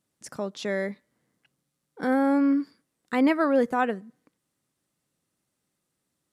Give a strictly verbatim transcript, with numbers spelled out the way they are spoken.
It's culture. Um, I never really thought of